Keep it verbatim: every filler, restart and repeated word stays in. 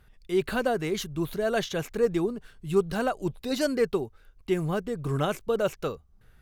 एखादा देश दुसऱ्याला शस्त्रे देऊन युद्धाला उत्तेजन देतो तेव्हा ते घृणास्पद असतं.